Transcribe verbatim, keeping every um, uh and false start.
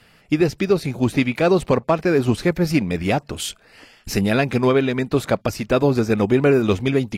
y despidos injustificados por parte de sus jefes inmediatos. Señalan que nueve elementos capacitados desde noviembre de dos mil veinticuatro